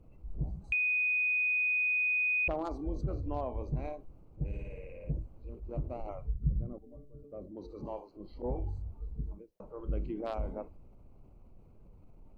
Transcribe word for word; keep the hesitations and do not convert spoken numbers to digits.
Então, as músicas novas, né? É, a gente já está fazendo alguma coisa das músicas novas no show. Vamos ver se a turma daqui já... já